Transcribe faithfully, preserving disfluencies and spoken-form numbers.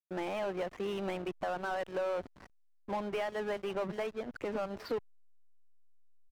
torneos y así, me invitaban a ver los mundiales de League of Legends, que son súper